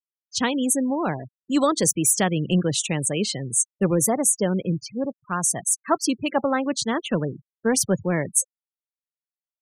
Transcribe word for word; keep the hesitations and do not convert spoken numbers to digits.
Chinese, and more. You won't just be studying English translations. The Rosetta Stone intuitive process helps you pick up a language naturally, first with words,